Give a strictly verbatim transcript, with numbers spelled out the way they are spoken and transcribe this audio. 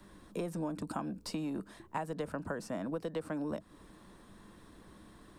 is going to come to you as a different person with a different lip.